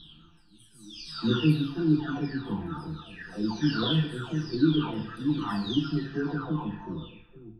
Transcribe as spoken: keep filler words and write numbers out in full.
Le position ne sera pas différente. Elle suivra et chaque pays devra suivre un rythme très important.